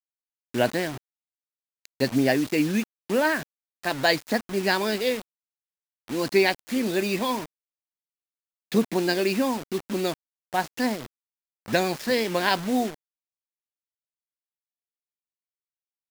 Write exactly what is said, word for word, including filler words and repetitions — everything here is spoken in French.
la terre. sept milliards, c'est huit là, ça baille sept milliards à manger. Nous sommes actifs, religion. Tout le monde dans la religion, tout le monde dans le pasteur. Danser, bravo.